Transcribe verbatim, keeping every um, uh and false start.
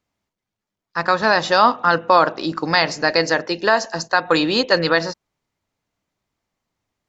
A causa d'això, el port i comerç d'aquests articles està prohibit en diverses.